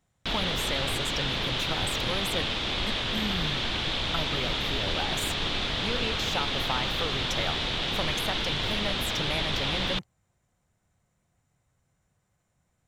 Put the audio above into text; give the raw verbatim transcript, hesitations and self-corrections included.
point of sale system you can trust, or is it a real P O S? You need Shopify for retail. From accepting payments to managing inventory.